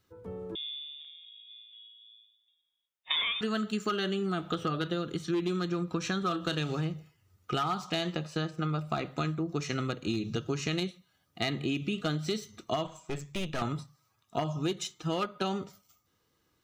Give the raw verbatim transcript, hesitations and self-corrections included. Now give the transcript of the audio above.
Everyone की for learning में आपका स्वागत है। और इस वीडियो में जो हम क्वेश्चन सॉल्व कर रहे हैं वो है class tenth exercise number five point two question number eight. The question is an AP consist of fifty terms of which third term